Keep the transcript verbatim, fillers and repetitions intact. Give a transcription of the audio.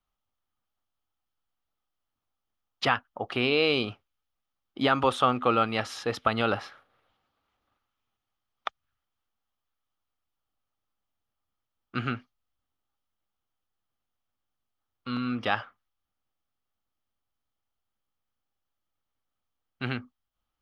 Ya, ok. Y ambos son colonias españolas. Ujú. Mm, ya. Ujú.